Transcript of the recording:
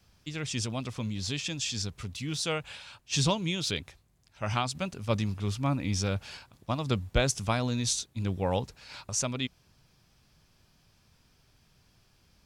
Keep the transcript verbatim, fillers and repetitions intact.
She's a wonderful musician. She's a producer. She's all music. Her husband, Vadim Gluzman, is a, one of the best violinists in the world. Uh, somebody